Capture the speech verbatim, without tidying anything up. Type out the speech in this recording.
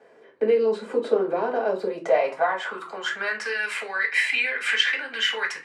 De Nederlandse Voedsel- en Warenautoriteit waarschuwt consumenten voor vier verschillende soorten